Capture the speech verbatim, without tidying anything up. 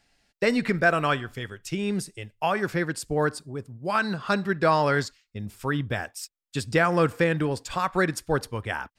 Then you can bet on all your favorite teams in all your favorite sports with one hundred dollars in free bets. Just download FanDuel's top-rated sportsbook app.